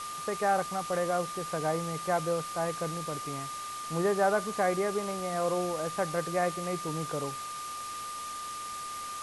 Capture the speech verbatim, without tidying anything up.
उसे क्या रखना पड़ेगा, उसके सगाई में क्या व्यवस्थाएं करनी पड़ती हैं। मुझे ज़्यादा कुछ आइडिया भी नहीं है और वो ऐसा डट गया है कि नहीं तुम ही करो।